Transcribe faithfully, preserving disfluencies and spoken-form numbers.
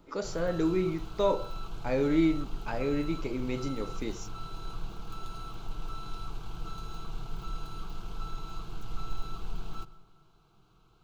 Cause ah the way you talk, I already I already can imagine your face.